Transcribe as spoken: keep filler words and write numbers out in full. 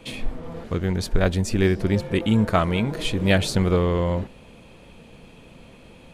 vorbim despre agențiile de turism de incoming și în Iași sunt vreo